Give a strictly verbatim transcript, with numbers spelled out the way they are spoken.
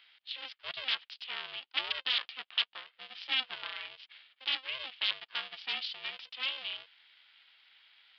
She was good enough to tell me all about her papa and the silver mines, and I really found the conversation entertaining.